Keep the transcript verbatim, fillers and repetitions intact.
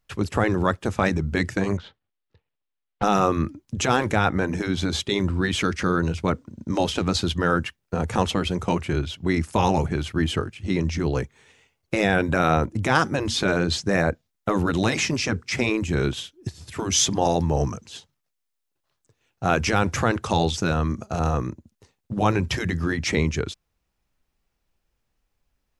with trying to rectify the big things. Um, John Gottman, who's an esteemed researcher and is what most of us as marriage uh, counselors and coaches, we follow his research, he and Julie. And uh, Gottman says that a relationship changes through small moments. Uh, John Trent calls them um, one and two degree changes.